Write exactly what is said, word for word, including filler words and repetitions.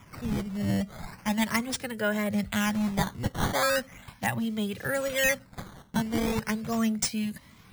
And, and then I'm just going to go ahead and add in that butter that we made earlier. And then I'm going to